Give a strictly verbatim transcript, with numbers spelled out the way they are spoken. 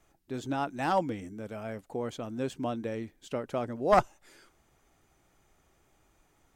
does not now mean that I, of course, on this Monday start talking, what?